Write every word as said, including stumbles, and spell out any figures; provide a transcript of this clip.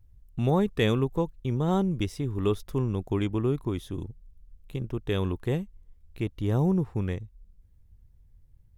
মই তেওঁলোকক ইমান বেছি হুলস্থুল নকৰিবলৈ কৈছোঁ কিন্তু তেওঁলোকে কেতিয়াও নুশুনে।